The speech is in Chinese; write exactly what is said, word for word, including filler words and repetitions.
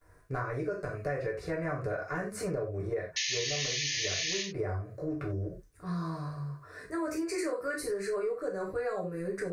哪一个等待着天亮的安静的午夜有那么一点微凉孤独？哦，那我听这首歌曲的时候，有可能会让我们有一种